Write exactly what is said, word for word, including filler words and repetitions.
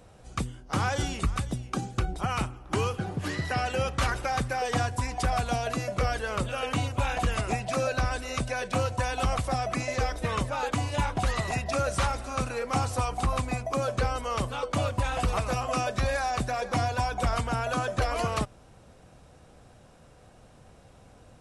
Ayi, ah, wo, ta ló kápátá ya tíjà lórí Ìbàdàn. Lórí Ìbàdàn. Ijó lani kẹjọ tẹlọ fàbí àpọ̀n. Fàbí àpọ̀n. Ijó Zakure má sọ fún mi kó dámọ̀. Kó dámọ̀. Àtọmọdé àtàgbàlagbà máa lọ dámọ̀.